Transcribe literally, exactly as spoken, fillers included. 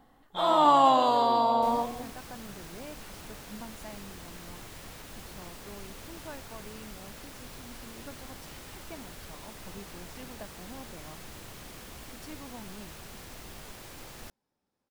어. 닦았는데 왜 다시 또 금방 쌓이는 거냐. 그쵸. 또 이 풍설거리, 뭐 휴지, 청소 이것저것 할 게 많죠. 버리고 쓸고 닦고 해야 돼요. 구칠구공님